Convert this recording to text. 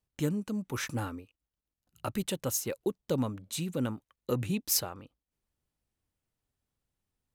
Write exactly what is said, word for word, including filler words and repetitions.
अत्यन्तं पुष्णामि, अपि च तस्य उत्तमं जीवनम् अभीप्सामि।